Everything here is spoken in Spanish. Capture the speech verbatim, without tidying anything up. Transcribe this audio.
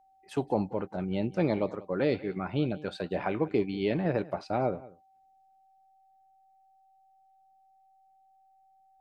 su comportamiento en el otro colegio, imagínate, o sea, ya es algo que viene desde el pasado.